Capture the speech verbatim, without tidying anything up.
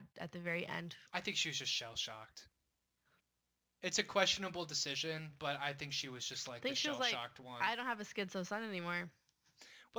at the very end. I think she was just shell-shocked. It's a questionable decision, but I think she was just like the shell-shocked like, one. I don't have a schizo son anymore.